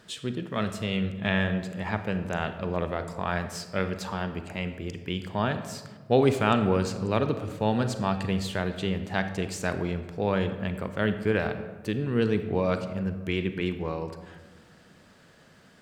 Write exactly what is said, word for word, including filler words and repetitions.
So we did run a team, and it happened that a lot of our clients over time became B two B clients. What we found was a lot of the performance marketing strategy and tactics that we employed and got very good at didn't really work in the B two B world.